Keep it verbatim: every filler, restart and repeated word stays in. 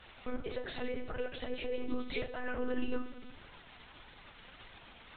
és excel·lent per la ciència i indústria a la rodalia.